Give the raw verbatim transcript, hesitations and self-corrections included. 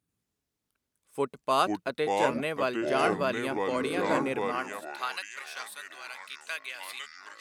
Footpath ਅਤੇ ਝਰਨੇ ਵੱਲ ਜਾਣ ਵਾਲੀਆਂ ਪੌੜੀਆਂ ਦਾ ਨਿਰਮਾਣ ਸਥਾਨਕ ਪ੍ਰਸ਼ਾਸਨ ਦੁਆਰਾ ਕੀਤਾ ਗਿਆ ਸੀ।